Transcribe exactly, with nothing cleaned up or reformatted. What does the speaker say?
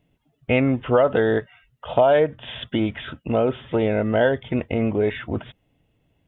In Brother, Clyde speaks mostly in American English with